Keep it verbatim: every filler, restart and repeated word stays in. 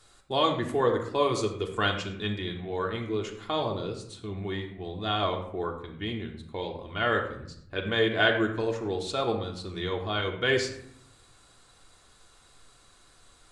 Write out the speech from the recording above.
Long before the close of the French and Indian War, English colonists, whom we will now, for convenience, call Americans, had made agricultural settlements in the Ohio Basin.